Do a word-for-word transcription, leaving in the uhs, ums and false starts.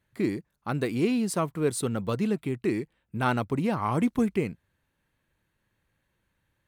க்கு அந்த AI software சொன்ன பதில கேட்டு நான் அப்படியே ஆடிப் போயிட்டேன்.